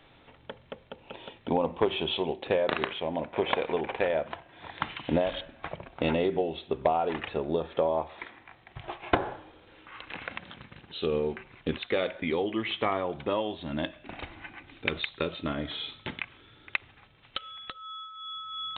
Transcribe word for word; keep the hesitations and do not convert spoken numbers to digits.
you want to push this little tab here. So I'm going to push that little tab, and that enables the body to lift off. So it's got the older style bells in it. That's that's nice.